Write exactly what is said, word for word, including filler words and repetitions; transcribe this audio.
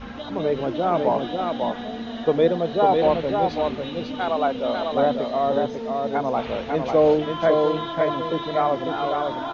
I'm gonna make my job off. My job off. So made him a job so off, and this, and this kind of like a graphic artist, kind of like an intro, intro, paying him fifteen dollars an hour.